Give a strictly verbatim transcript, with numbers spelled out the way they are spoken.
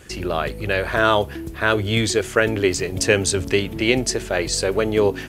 Like, you know, how how user friendly is it in terms of the the interface? So when you're